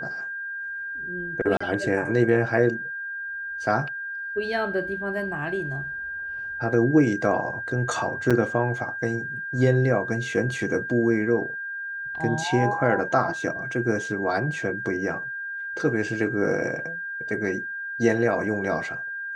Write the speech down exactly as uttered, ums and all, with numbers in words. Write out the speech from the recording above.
嗯，对吧？不一样而且在哪？那边还啥，不一样的地方在哪里呢？它的味道跟烤制的方法、跟腌料、跟选取的部位肉、跟切块儿的哦，大小，这个是完全不一样。特别是这个这个腌料用料上。